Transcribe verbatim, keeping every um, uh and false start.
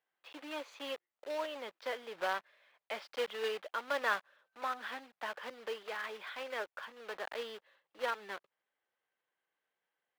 ꯄ꯭ꯔꯤꯊꯤꯕꯤ ꯑꯁꯤ ꯀꯣꯏꯅ ꯆꯠꯂꯤꯕ ꯑꯦꯁꯇꯦꯔꯣꯏꯗ ꯑꯃꯅ ꯃꯥꯡꯍꯟ ꯇꯥꯛꯍꯟꯕ ꯌꯥꯏ ꯍꯥꯏꯅ ꯈꯟꯕꯗ ꯑꯩ ꯌꯥꯝꯅ